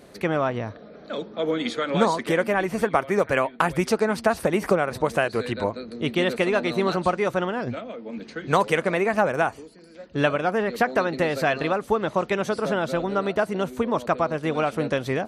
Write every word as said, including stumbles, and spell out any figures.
Que me vaya. No, quiero que analices el partido, pero has dicho que no estás feliz con la respuesta de tu equipo. ¿Y quieres que diga que hicimos un partido fenomenal? No, quiero que me digas la verdad. La verdad es exactamente esa. El rival fue mejor que nosotros en la segunda mitad y no fuimos capaces de igualar su intensidad.